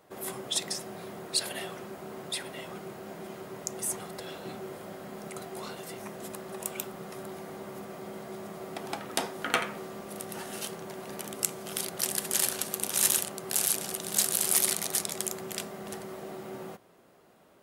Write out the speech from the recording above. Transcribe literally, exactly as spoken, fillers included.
four, six, seven euro, seven euro. It's not uh, good quality.